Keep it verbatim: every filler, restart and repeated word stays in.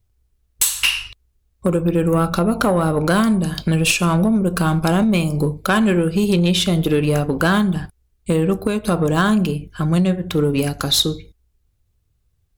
Orubiri rwa Kabaka wa Buganda nirushangwa omuri Kampala Mengo kandi ruri haihi n'ishengero rya Buganda eririkwetwa Burange hamwe n'ebituro bya Kasubi.